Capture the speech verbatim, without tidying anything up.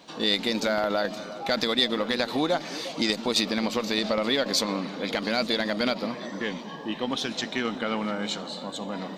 eh, que entra a la categoría con lo que es la Jura, y después si tenemos suerte de ir para arriba, que son el campeonato y gran campeonato, ¿no? Bien, ¿y cómo es el chequeo en cada una de ellas, más o menos?